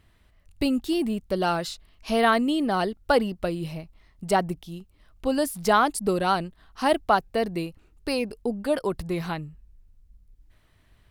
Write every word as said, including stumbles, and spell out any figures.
ਪਿੰਕੀ ਦੀ ਤਲਾਸ਼ ਹੈਰਾਨੀ ਨਾਲ ਭਰੀ ਪਈ ਹੈ, ਜਦ ਕਿ ਪੁਲਿਸ ਜਾਂਚ ਦੌਰਾਨ ਹਰ ਪਾਤਰ ਦੇ ਭੇਦ ਉਘੜ ਉੱਠਦੇ ਹਨ।